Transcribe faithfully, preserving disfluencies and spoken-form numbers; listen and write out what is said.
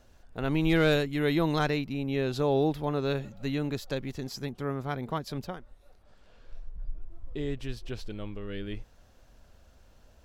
And I mean, you're a you're a young lad, eighteen years old, one of the, the youngest debutants I think Durham have had in quite some time. Age is just a number, really.